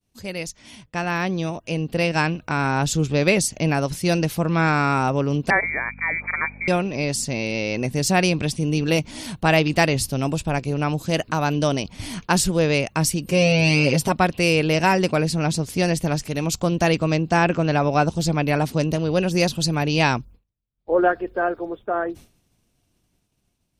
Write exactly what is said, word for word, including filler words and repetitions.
Mujeres cada año entregan a sus bebés en adopción de forma voluntaria. Es eh, necesaria e imprescindible para evitar esto, ¿no? Pues para que una mujer abandone a su bebé. Así que esta parte legal de cuáles son las opciones te las queremos contar y comentar con el abogado José María Lafuente. Muy buenos días, José María. Hola, ¿qué tal? ¿Cómo estáis?